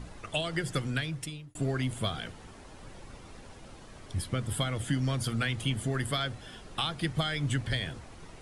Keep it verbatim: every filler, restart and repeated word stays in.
August of nineteen forty-five. He spent the final few months of nineteen forty-five occupying Japan.